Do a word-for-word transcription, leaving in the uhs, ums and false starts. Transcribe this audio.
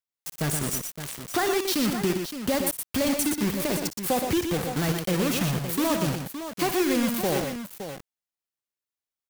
Climate change gets plenty effect for people like erosion, flooding, heavy rainfall,